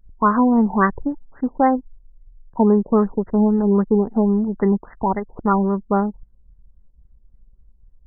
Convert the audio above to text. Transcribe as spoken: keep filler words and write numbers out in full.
Wow and happy, she said, coming closer to him and looking at him with an ecstatic smile of love.